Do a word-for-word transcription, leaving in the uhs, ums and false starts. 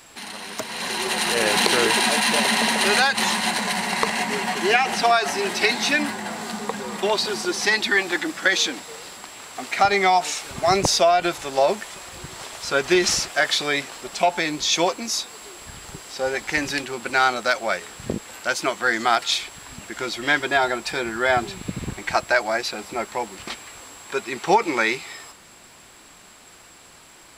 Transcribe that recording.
Yeah, true. So that's the outside's in tension, forces the centre into compression. I'm cutting off one side of the log, so this actually, the top end shortens, so that it turns into a banana that way. That's not very much, because remember now I'm going to turn it around and cut that way, so it's no problem. But importantly,